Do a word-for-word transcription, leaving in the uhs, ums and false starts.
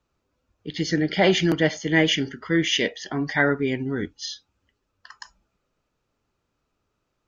It is an occasional destination for cruise ships on Caribbean routes.